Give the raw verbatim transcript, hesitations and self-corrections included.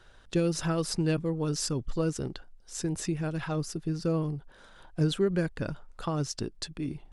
Joe's house never was so pleasant since he had a house of his own, as Rebecca caused it to be.